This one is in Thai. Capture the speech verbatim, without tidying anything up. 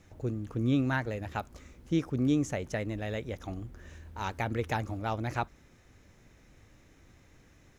คุณคุณยิ่งมากเลยนะครับที่คุณยิ่งใส่ใจในรายละเอียดของอ่าการบริการของเรานะครับ